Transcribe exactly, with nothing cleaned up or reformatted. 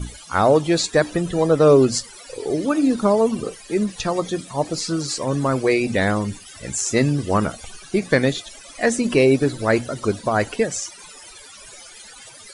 I'll just step into one of those, what do you call them, intelligent offices on my way down and send one up," he finished as he gave his wife a goodbye kiss.